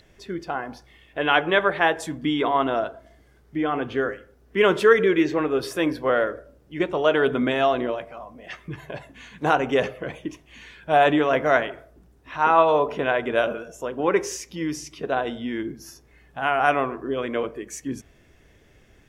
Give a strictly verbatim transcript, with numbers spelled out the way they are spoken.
two times, and I've never had to be on a be on a jury. But, you know, jury duty is one of those things where you get the letter in the mail and you're like, oh man, not again, right? Uh, and you're like, all right, how can I get out of this? Like, what excuse could I use? I don't really know what the excuse is.